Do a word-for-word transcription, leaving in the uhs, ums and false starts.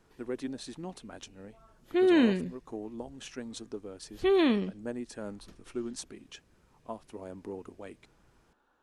The readiness is not imaginary, because hmm. I often recall long strings of the verses hmm. and many turns of the fluent speech after I am broad awake.